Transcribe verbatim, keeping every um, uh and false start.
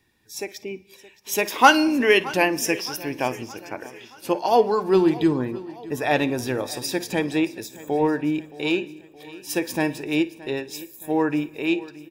sixty. six hundred times six is three thousand six hundred. So all we're really doing is adding a zero. So six times eight is forty-eight. six times eight is forty-eight.